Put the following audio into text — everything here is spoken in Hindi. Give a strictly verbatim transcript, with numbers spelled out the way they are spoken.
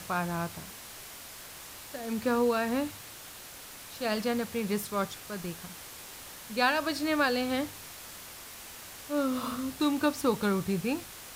पा रहा था। टाइम क्या हुआ है? शैलजा ने अपनी रिस्ट वॉच पर देखा। ग्यारह बजने वाले हैं। तुम कब सोकर उठी थी?